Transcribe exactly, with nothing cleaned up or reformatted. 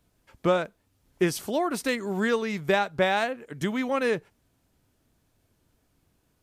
But is Florida State really that bad? Do we want to